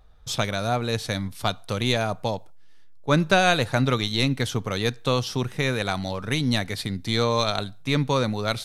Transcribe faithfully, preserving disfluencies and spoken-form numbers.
agradables en Factoría Pop. Cuenta Alejandro Guillén que su proyecto surge de la morriña que sintió al tiempo de mudarse